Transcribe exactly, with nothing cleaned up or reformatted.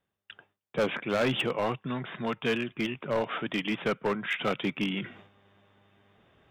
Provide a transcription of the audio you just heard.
Das gleiche Ordnungsmodell gilt auch für die Lissabon-Strategie.